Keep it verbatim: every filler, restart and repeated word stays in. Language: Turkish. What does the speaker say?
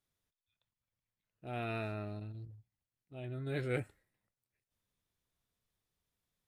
Ha, aynen öyle.